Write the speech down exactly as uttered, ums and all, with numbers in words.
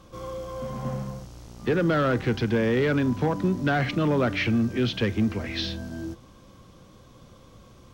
In America today, an important national election is taking place.